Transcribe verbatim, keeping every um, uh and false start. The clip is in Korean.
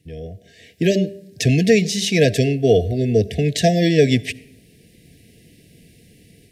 이런 전문적인 지식이나 정보 혹은 뭐 통찰력이